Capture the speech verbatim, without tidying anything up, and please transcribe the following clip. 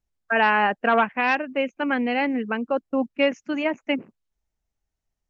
para trabajar de esta manera en el banco. ¿Tú qué estudiaste?